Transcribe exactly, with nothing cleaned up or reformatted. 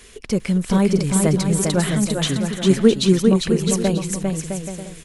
Victor confided his sentiments to a handkerchief with which he was mopping his face.